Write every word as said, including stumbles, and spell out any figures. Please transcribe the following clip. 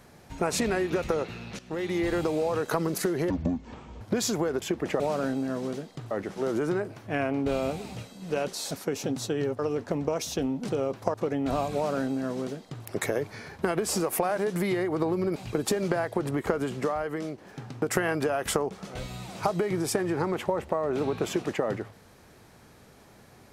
Now see, now you've got the radiator, the water coming through here. This is where the supercharger water in there with it charger lives, isn't it? And uh, that's efficiency of part of the combustion, the part putting the hot water in there with it. Okay. Now this is a flathead V eight with aluminum, but it's in backwards because it's driving the transaxle. Right. How big is this engine? How much horsepower is it with the supercharger?